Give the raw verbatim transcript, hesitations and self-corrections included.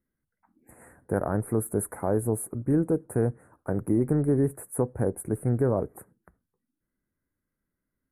Der Einfluss des Kaisers bildete ein Gegengewicht zur päpstlichen Gewalt.